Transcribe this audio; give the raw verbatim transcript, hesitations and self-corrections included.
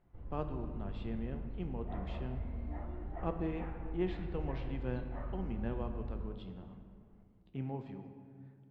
Padł na ziemię i modlił się, aby, jeśli to możliwe, ominęła go ta godzina. I mówił: